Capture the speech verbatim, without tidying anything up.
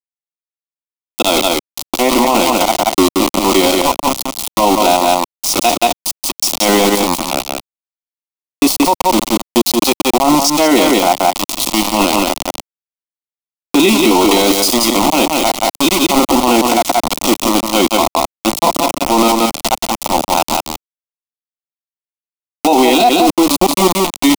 What we elect